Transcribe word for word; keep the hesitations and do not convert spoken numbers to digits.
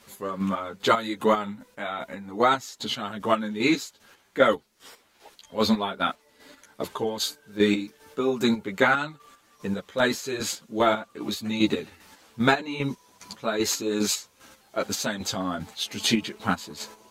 from uh, Jiayuan uh, in the west to Shaoguan in the east. Go. It wasn't like that. Of course, the building began in the places where it was needed. Many places at the same time, strategic passes.